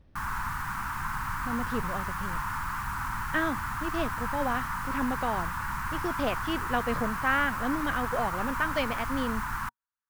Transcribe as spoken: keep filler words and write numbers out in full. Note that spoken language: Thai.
มันมาถีบหนูออกจากเพจอ้าวนี่เพจกูปะวะกูทำมาก่อนนี่คือเพจที่เราไปคนสร้างแล้วมึงมาเอากูออกแล้วมันตั้งตัวเองเป็นแอดมิน